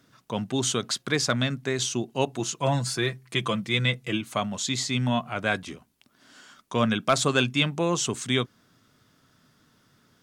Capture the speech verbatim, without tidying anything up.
compuso expresamente su Opus once, que contiene el famosísimo Adagio. Con el paso del tiempo sufrió